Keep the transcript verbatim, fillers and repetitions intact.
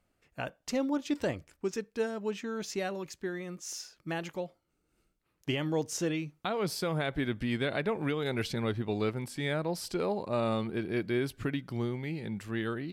Uh, Tim, what did you think? Was it uh, was your Seattle experience magical? The Emerald City? I was so happy to be there. I don't really understand why people live in Seattle still. Um, it, it is pretty gloomy and dreary.